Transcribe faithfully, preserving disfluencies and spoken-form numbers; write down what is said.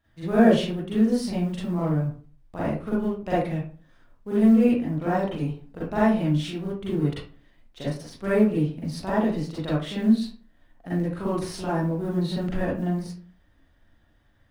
Swear she would do the same tomorrow, by a crippled beggar, willingly and gladly, but by him she would do it, just as bravely, in spite of his deductions, and the cold slime of women's impertinence.